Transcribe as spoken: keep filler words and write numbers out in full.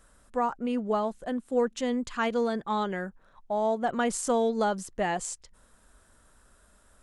brought me wealth and fortune, title and honor, all that my soul loves best.